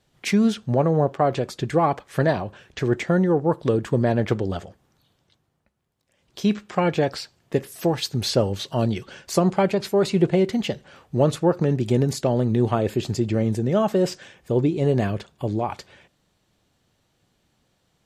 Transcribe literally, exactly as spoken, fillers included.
Choose one or more projects to drop, for now, to return your workload to a manageable level. Keep projects that force themselves on you. Some projects force you to pay attention. Once workmen begin installing new high-efficiency drains in the office, they'll be in and out a lot.